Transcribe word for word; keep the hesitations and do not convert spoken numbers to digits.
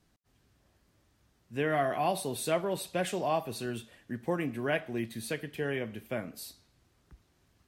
There are also several special officers reporting directly to Secretary of Defense.